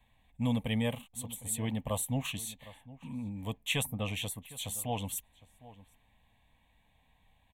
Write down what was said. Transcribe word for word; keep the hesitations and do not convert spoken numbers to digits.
Ну, например, собственно, сегодня проснувшись, вот честно, даже сейчас вот сейчас сложно